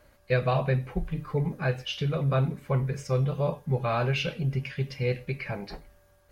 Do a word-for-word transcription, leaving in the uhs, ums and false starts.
Er war beim Publikum als stiller Mann von besonderer moralischer Integrität bekannt.